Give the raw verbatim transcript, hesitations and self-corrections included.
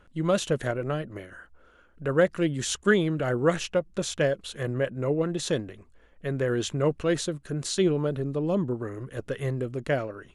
You must have had a nightmare. Directly you screamed, I rushed up the steps and met no one descending, and there is no place of concealment in the lumber room at the end of the gallery.